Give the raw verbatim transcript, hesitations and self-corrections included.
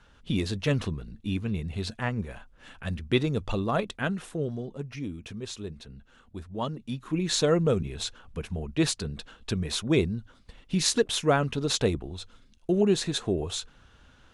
He is a gentleman even in his anger, and bidding a polite and formal adieu to Miss Linton, with one equally ceremonious but more distant to Miss Wynne, he slips round to the stables, orders his horse,